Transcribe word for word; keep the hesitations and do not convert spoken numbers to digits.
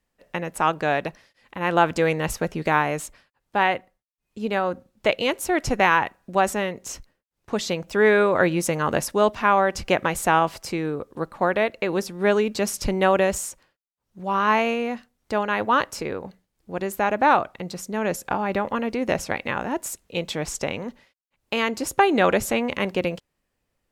and it's all good. And I love doing this with you guys. But, you know, the answer to that wasn't pushing through or using all this willpower to get myself to record it. It was really just to notice, why don't I want to? What is that about? And just notice, oh, I don't want to do this right now. That's interesting. And just by noticing and getting